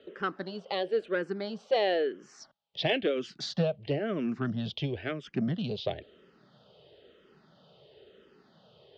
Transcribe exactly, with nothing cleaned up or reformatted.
companies, as his resume says. Santos stepped down from his two House committee assignments.